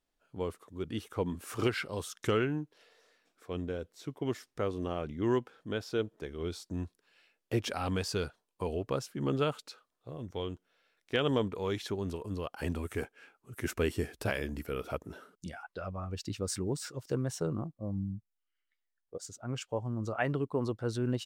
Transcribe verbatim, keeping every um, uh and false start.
Wolfgang und ich kommen frisch aus Köln von der Zukunftspersonal Europe Messe, der größten H R-Messe Europas, wie man sagt, ja, und wollen gerne mal mit euch so unsere, unsere Eindrücke und Gespräche teilen, die wir dort hatten. Ja, da war richtig was los auf der Messe, ne? Ähm, du hast es angesprochen, unsere Eindrücke, unsere persönlichen